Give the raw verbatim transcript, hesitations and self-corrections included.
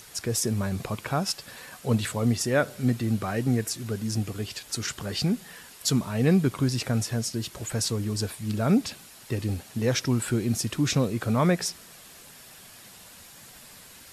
als Gäste in meinem Podcast. Und ich freue mich sehr, mit den beiden jetzt über diesen Bericht zu sprechen. Zum einen begrüße ich ganz herzlich Professor Josef Wieland, der den Lehrstuhl für Institutional Economics